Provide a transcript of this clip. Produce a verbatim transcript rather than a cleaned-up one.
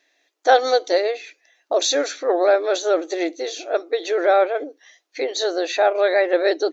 Tanmateix, els seus problemes d'artritis empitjoraren fins a deixar-la gairebé totalment